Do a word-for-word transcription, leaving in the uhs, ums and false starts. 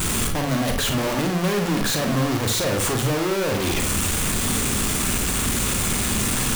On the next morning, nobody except Marie herself was very early.